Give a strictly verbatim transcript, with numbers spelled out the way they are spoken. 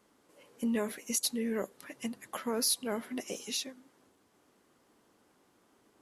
In northeastern Europe and across northern Asia.